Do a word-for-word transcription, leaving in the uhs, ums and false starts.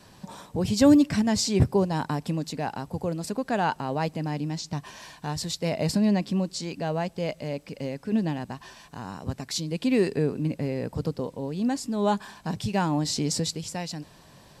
非常に悲しい不幸な気持ちが心の底から湧いてまいりました。そしてそのような気持ちが湧いてくるならば、私にできることと言いますのは、祈願をし、そして被災者の